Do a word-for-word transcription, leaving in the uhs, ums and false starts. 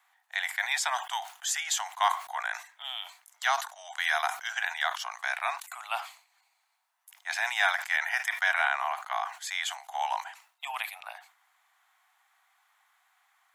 Eli niin sanottu season kakkonen mm. jatkuu vielä yhden jakson verran. Kyllä. Ja sen jälkeen heti perään alkaa season kolme. Juurikin näin.